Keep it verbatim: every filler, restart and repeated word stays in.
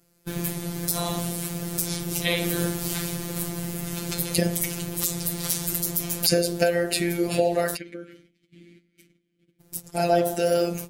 Yeah. It says better to hold our temper. I like the